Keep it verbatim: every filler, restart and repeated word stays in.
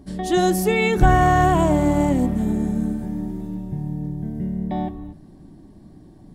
Je suis reine.